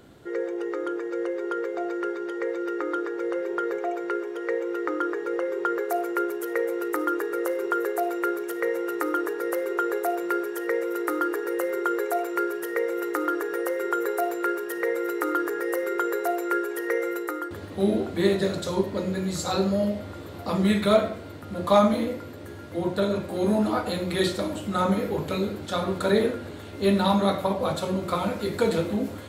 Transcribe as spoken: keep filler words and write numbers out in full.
હું બે હજાર ચૌદ પંદરની સાલમાં અમીરગઢ મુકામે hotel corona and guest house નામે હોટલ ચાલુ કરેલ। એ નામ રાખવા પાછળનું કારણ એક જ હતું